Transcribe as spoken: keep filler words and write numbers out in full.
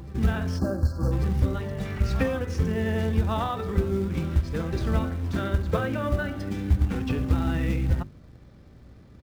Mass has flows into light. Spirit still, you harbor brooding. Still this rock turns by your might. Nurtured by